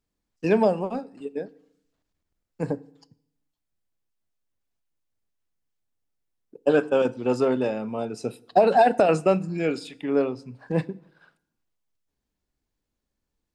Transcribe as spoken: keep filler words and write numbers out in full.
Senin var mı yeni? Evet evet biraz öyle ya, maalesef. Her, her tarzdan dinliyoruz, şükürler olsun.